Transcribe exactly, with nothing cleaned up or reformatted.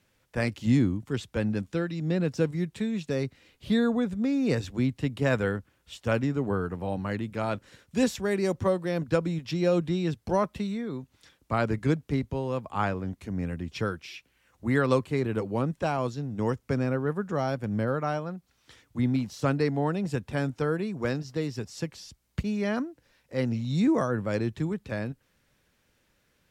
Thank you for spending thirty minutes of your Tuesday here with me as we together study the Word of Almighty God. This radio program, W G O D, is brought to you by the good people of Island Community Church. We are located at one thousand North Banana River Drive in Merritt Island. We meet Sunday mornings at ten thirty, Wednesdays at six p.m., and you are invited to attend